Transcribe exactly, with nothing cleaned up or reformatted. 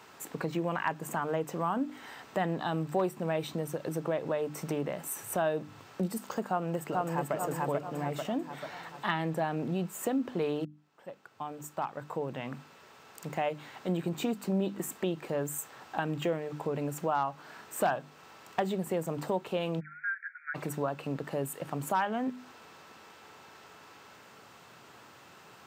because you want to add the sound later on, then um, voice narration is a, is a great way to do this. So you just click on this little tab that says voice narration, and um, you'd simply click on start recording, okay? And you can choose to mute the speakers um, during recording as well. So as you can see, as I'm talking, the mic is working, because if I'm silent,